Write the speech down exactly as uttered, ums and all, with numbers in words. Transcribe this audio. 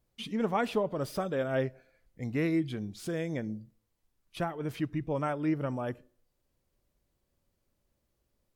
Even if I show up on a Sunday and I engage and sing and chat with a few people and I leave and I'm like,